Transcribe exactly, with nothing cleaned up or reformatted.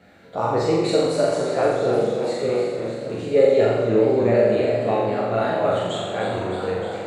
तो आप इसे भी सब्सक्राइब करें। इसके देखिए जी आपको जो लोगो वगैरह दिया है तो आप यहाँ पर आएँ और इसको सब्सक्राइब जरूर करें।